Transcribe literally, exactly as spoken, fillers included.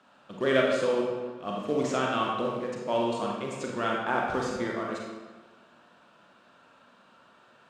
A great episode. Uh, before we sign off, don't forget to follow us on Instagram at persevere underscore.